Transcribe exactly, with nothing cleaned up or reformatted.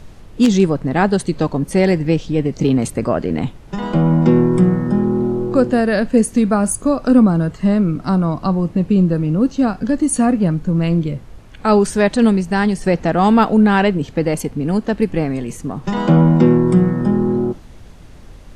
i životne radosti tokom cele dve hiljade trinaeste. godine. Kotar festui basko romanot hem, ano avutne pinda minutja gati sargjam tumenge. A u svečanom izdanju Sveta Roma u narednih pedeset minuta pripremili smo